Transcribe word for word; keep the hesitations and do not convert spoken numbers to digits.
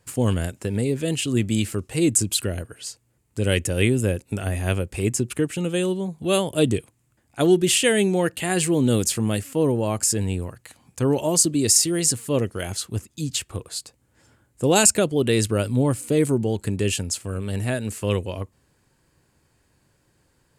format that may eventually be for paid subscribers. Did I tell you that I have a paid subscription available? Well, I do. I will be sharing more casual notes from my photo walks in New York. There will also be a series of photographs with each post. The last couple of days brought more favorable conditions for a Manhattan photo walk.